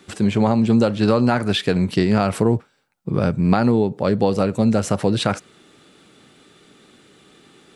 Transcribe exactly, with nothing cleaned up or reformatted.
گفتم شما همونجا در جدال نقدش کردیم که این حرفا رو من و آقای بازرگان در صفحات شخصی